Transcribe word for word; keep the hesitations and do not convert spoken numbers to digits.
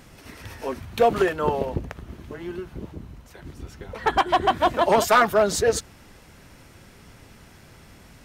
or Dublin, or where do you live? San Francisco. Or San Francisco.